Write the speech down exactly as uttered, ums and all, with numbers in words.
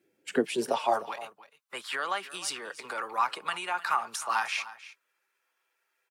Prescriptions the hard way. Make your life easier and go to rocketmoney dot com slash